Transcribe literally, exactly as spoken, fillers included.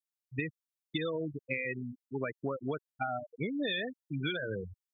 this skilled and like what what uh in the